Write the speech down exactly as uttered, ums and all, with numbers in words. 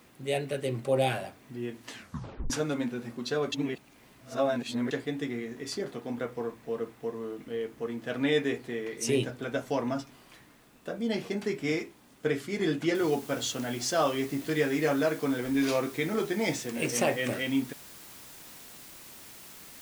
de alta temporada. Bien. Pensando mientras te escuchaba, saben, mucha gente que es cierto compra por por por, eh, por internet este, en sí. estas plataformas. También hay gente que prefiere el diálogo personalizado y esta historia de ir a hablar con el vendedor, que no lo tenés en, en, en, en internet.